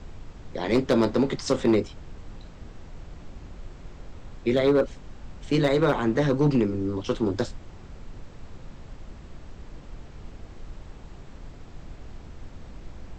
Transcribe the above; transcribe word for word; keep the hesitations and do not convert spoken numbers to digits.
يعني انت ما انت ممكن تصرف في النادي. في لعيبه في لعيبه عندها جبن من ماتشات المنتخب.